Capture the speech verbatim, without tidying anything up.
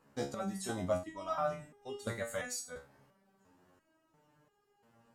e tradizioni particolari, oltre che feste.